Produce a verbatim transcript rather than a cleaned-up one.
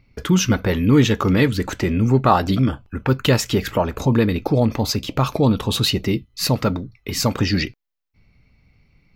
à tous, je m'appelle Noé Jacomet, vous écoutez Nouveau Paradigme, le podcast qui explore les problèmes et les courants de pensée qui parcourent notre société, sans tabou et sans préjugés.